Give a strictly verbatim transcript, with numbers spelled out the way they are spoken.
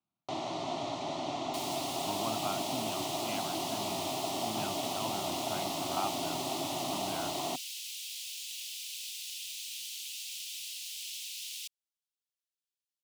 Or what about email scammers sending emails to elderly trying to rob them from their